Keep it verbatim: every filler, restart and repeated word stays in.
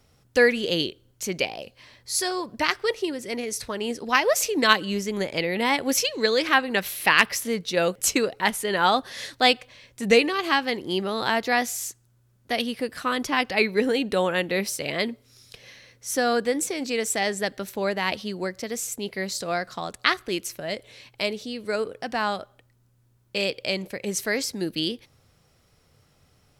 thirty-eight today. So back when he was in his twenties, why was he not using the internet? Was he really having to fax the joke to S N L? Like, did they not have an email address that he could contact? I really don't understand. So then Sanjita says that before that, he worked at a sneaker store called Athlete's Foot, and he wrote about it in for his first movie.